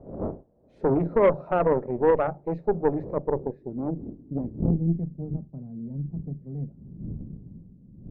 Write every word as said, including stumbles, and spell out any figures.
Su hijo Harold Rivera es futbolista profesional y actualmente juega para Alianza Petrolera.